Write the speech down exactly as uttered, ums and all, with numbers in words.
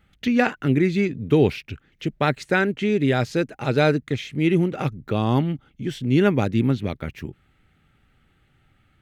T یا انگریزی دوست چھِ پٲکِستان چہِ رِیاست آزاد کشمیرِ ہُنٛد اکھ گام یُس نیلم وادی منٛز واقعہ چھُ۔